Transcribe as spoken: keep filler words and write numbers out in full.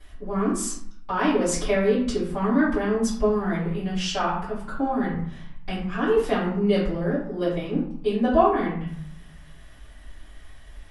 Once I was carried to Farmer Brown's barn in a shock of corn, and I found Nibbler living in the barn.